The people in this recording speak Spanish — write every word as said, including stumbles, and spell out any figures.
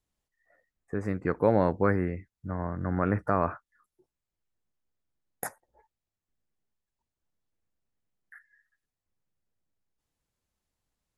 Se sintió cómodo, pues, y no, no molestaba.